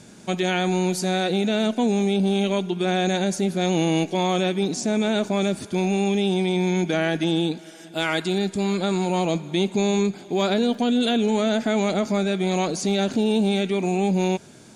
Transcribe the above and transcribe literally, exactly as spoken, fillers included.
رجع موسى إلى قومه غضبان أسفا قال بئس ما خلفتموني من بعدي أعجلتم أمر ربكم وألقى الألواح وأخذ برأس أخيه يجره